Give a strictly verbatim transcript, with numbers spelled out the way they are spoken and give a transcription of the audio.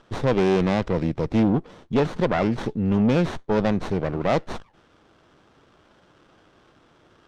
S B N acreditatiu i els treballs només poden ser valorats